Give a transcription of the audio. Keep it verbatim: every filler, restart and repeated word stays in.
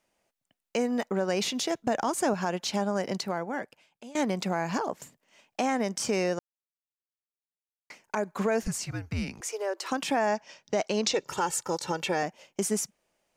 in relationship, but also how to channel it into our work and into our health and into our growth as human beings. You know, Tantra, the ancient classical Tantra, is this